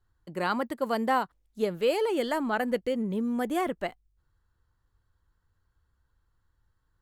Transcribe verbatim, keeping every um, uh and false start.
கிராமத்துக்கு வந்தா என் வேலை எல்லாம் மறந்துட்டு நிம்மதியா இருப்பேன்.